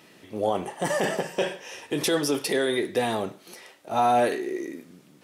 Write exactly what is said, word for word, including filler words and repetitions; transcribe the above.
one in terms of tearing it down. Uh,